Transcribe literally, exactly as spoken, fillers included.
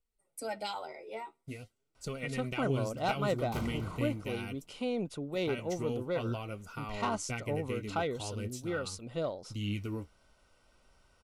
to a dollar. Yeah. Yeah. So and then that was that was the main thing that we came to wade over the river, a lot of how passed over tiresome and wearsome hills. The the